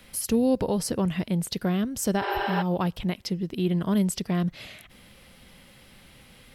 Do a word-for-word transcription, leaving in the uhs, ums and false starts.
store, but also on her Instagram. So that's how I connected with Eden, on Instagram.